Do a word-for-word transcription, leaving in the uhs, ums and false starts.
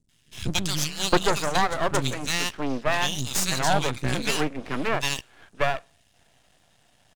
But there's a, but there's a lot of other things between that and all the sins that we can commit that